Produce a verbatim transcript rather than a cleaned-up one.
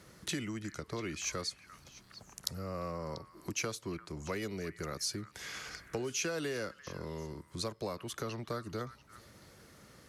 те люди, которые сейчас э, участвуют в военной операции, получали э, зарплату, скажем так, да,